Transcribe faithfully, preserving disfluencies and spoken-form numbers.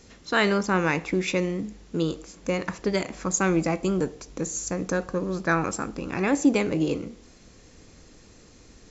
so I know some of my tuition mates then after that for some reason I think the the centre closed down or something I never see them again